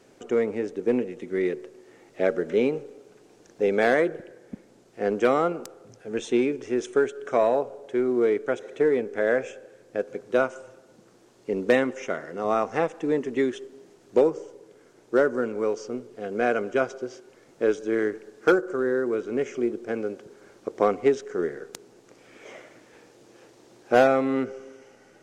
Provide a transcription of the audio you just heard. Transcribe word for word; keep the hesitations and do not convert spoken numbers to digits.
Doing his divinity degree at Aberdeen. They married, and John received his first call to a Presbyterian parish at Macduff in Banffshire. Now, I'll have to introduce both Reverend Wilson and Madam Justice, as their, her career was initially dependent upon his career. Um,